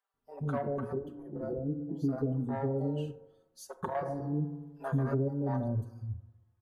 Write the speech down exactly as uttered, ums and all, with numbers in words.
Um cão preto e branco usando botas sacode na grama morta.